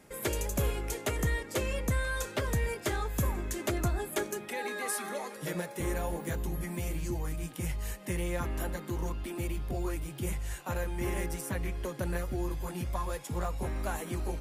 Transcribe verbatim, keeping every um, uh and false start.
ये मैं तेरा हो गया तू भी मेरी होएगी के, तेरे हाथा दा तू रोटी मेरी पोएगी के। अरे मेरे जिसा डिट्टो तन्ने और को नहीं पावे, छोरा कोका है यू को